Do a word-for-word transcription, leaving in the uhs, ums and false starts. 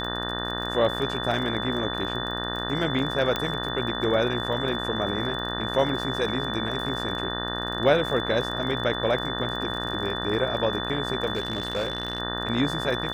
for a future time and a given location. Human beings have attempted to predict the weather informally for millennia, informally since at least the nineteenth century. Weather forecasts are made by collecting quantitative data about the current state of the atmosphere and using scientific